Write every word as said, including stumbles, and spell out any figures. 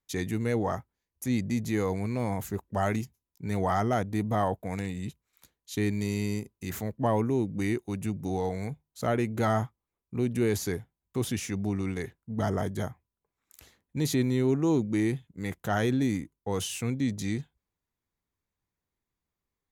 ìṣẹ́jú mẹ́wàá tí ìdíje ọ̀hún náà fi parí ni wàhálà dé bá ọkùnrin yìí. Ṣe ni ìfúnpá olóògbé Ojúgbò ọ̀hún sáré ga lójú ẹsẹ̀ tó sì ṣubú lulẹ̀ gbalaja. Níṣe ni olóògbé Mikaeli Ọ̀ṣúndìjí